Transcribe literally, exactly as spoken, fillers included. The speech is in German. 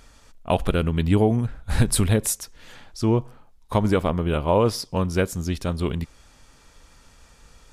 auch bei der Nominierung zuletzt so, kommen sie auf einmal wieder raus und setzen sich dann so in die